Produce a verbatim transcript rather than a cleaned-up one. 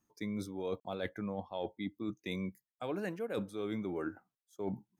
things work. I like to know how people think. I've always enjoyed observing the world. So